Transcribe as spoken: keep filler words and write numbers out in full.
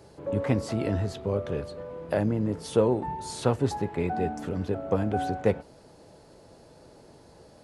You can see in his portraits, I mean, it's so sophisticated from the point of the technique.